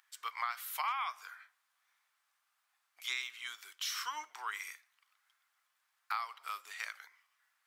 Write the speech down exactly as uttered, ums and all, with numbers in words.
but my Father gave you the true bread out of the heaven.